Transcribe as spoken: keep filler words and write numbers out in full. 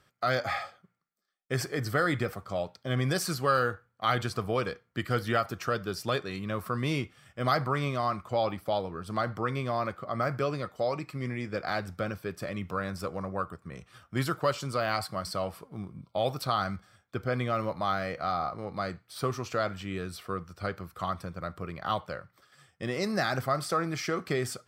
I, it's it's very difficult. And I mean, this is where I just avoid it because you have to tread this lightly. You know, for me, am I bringing on quality followers? Am I bringing on a, am I building a quality community that adds benefit to any brands that want to work with me? These are questions I ask myself all the time, depending on what my, uh, what my social strategy is for the type of content that I'm putting out there. And in that, if I'm starting to showcase